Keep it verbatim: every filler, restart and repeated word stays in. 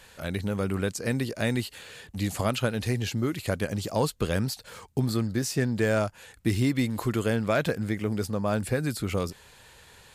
Eigentlich, ne, weil du letztendlich eigentlich die voranschreitenden technischen Möglichkeiten ja eigentlich ausbremst, um so ein bisschen der behäbigen kulturellen Weiterentwicklung des normalen Fernsehzuschauers.